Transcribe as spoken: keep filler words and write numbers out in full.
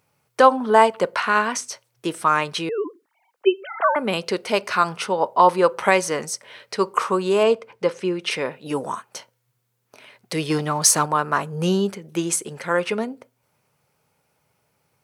Don't let the past define you. Be determined to take control of your present to create the future you want. Do you know someone might need this encouragement?